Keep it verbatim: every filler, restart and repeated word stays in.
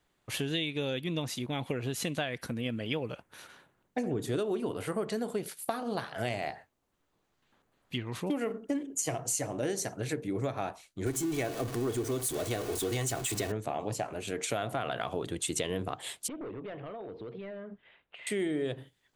持这一个运动习惯，或者是现在可能也没有了。哎，我觉得我有的时候真的会发懒，哎。比如说，就是跟想想的想的是，比如说哈，你说今天呃不是，就说昨天，我昨天想去健身房，我想的是吃完饭了，然后我就去健身房，结果就变成了我昨天去